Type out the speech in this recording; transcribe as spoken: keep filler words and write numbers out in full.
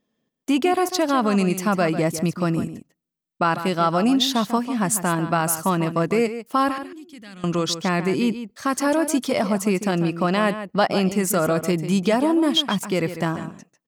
دیگر از چه قوانینی تبعیت می‌کنید؟ برخی قوانین شفاهی هستند و از خانواده، فرهنگی که در آن رشد کرده اید، خطراتی که احاطه‌تان می‌کند و انتظارات دیگران نشأت گرفتند.